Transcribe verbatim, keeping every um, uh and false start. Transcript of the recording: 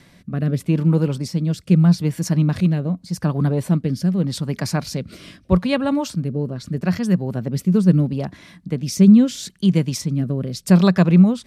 Van a vestir uno de los diseños que más veces han imaginado, si es que alguna vez han pensado en eso de casarse. Porque hoy hablamos de bodas, de trajes de boda, de vestidos de novia, de diseños y de diseñadores. Charla que abrimos